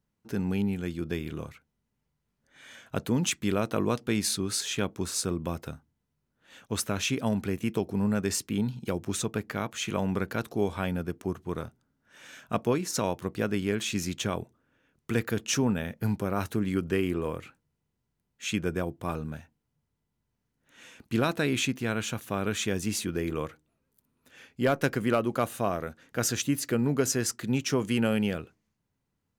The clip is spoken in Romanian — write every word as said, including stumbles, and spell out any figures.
în mâinile iudeilor. Atunci Pilat a luat pe Iisus și a pus să-l bată. Ostașii au împletit o cunună de spini, i-au pus-o pe cap și l-au îmbrăcat cu o haină de purpură. Apoi s-au apropiat de el și ziceau: "Plecăciune, împăratul iudeilor!" și dădeau palme. Pilat a ieșit iarăși afară și a zis iudeilor: "Iată că vi-l aduc afară, ca să știți că nu găsesc nicio vină în el."